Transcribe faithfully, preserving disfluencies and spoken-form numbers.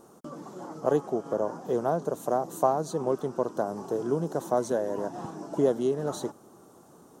Recupero è un'altra fra- fase molto importante, l'unica fase aerea. Qui avviene la seconda